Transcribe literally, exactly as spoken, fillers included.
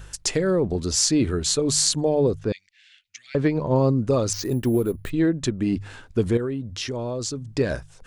It's terrible to see her, so small a thing, driving on thus into what appeared to be the very jaws of death.